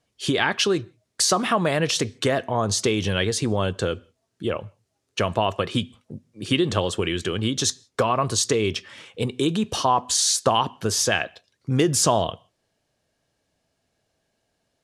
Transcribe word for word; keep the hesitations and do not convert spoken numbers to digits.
he actually somehow managed to get on stage, and I guess he wanted to, you know, jump off, but he he didn't tell us what he was doing. He just got onto stage, and Iggy Pop stopped the set mid-song